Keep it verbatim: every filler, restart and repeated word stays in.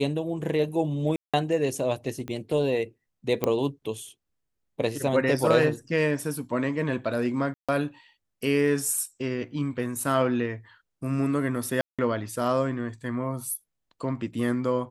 siendo un riesgo muy grande de desabastecimiento de, de productos, Pero por precisamente por eso eso. es que se supone que en el paradigma actual es eh, impensable un mundo que no sea globalizado y no estemos compitiendo